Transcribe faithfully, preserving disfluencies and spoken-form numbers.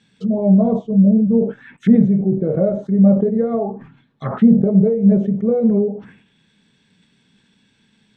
no nosso mundo físico, terrestre e material, aqui também nesse plano.